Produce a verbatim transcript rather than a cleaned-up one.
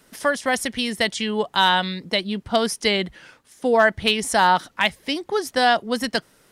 first recipes that you um that you posted for Pesach, I think was the was it the